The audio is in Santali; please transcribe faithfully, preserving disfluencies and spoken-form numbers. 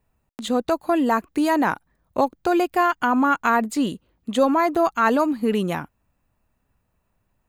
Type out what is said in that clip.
ᱡᱷᱚᱛᱚ ᱠᱷᱚᱱ ᱞᱟᱹᱠᱛᱤᱭᱟᱱᱟᱜ, ᱚᱠᱛᱚ ᱞᱮᱠᱟ ᱟᱢᱟᱜ ᱟᱹᱨᱡᱤ ᱡᱚᱢᱟᱭ ᱫᱚ ᱟᱞᱚᱢ ᱦᱤᱲᱤᱧᱟ ᱾